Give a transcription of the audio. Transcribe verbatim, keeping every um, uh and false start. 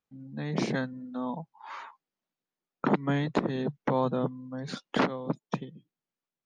National Committee Board Mistrustee.